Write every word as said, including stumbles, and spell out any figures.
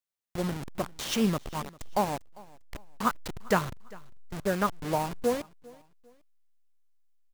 woman brought shame upon us all. Ought to die. Is there not law for it?